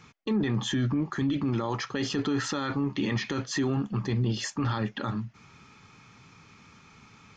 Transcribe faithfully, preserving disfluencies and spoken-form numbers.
In den Zügen kündigen Lautsprecherdurchsagen die Endstation und den nächsten Halt an.